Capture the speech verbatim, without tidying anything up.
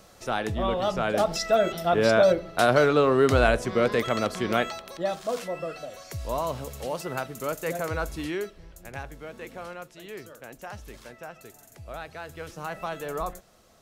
Excited, you oh, look I'm, excited. I'm stoked, I'm yeah. stoked. I heard a little rumor that it's your birthday coming up soon, right? Yeah, both of our birthdays. Well, awesome. Happy birthday yeah. coming up to you. And happy birthday coming up to Thank you. you Fantastic, fantastic. All right, guys, give us a high five there, Rob.